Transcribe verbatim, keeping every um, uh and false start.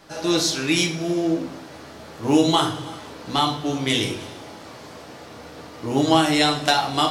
seratus ribu rumah mampu milik. Rumah yang tak mampu